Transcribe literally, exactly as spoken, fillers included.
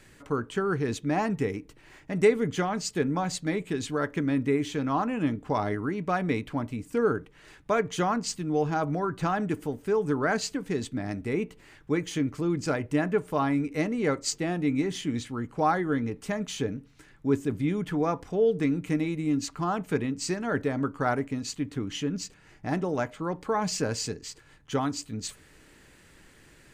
perter his mandate, and David Johnston must make his recommendation on an inquiry by May twenty-third. But Johnston will have more time to fulfill the rest of his mandate, which includes identifying any outstanding issues requiring attention, with the view to upholding Canadians' confidence in our democratic institutions and electoral processes. Johnston's